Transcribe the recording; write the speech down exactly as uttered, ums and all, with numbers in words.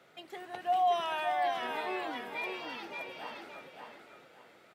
To the door.